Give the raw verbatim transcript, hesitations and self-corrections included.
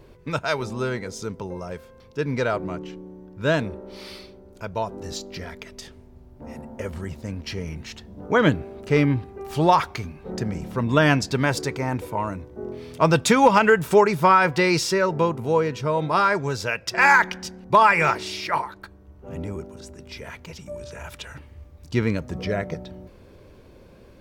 I was living a simple life. Didn't get out much. Then, I bought this jacket, and everything changed. Women came flocking to me from lands domestic and foreign. On the two hundred forty-five day sailboat voyage home, I was attacked by a shark. I knew it was the jacket he was after. Giving up the jacket